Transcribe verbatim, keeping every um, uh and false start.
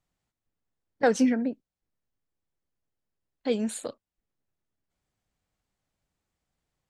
他有精神病，他已经死了。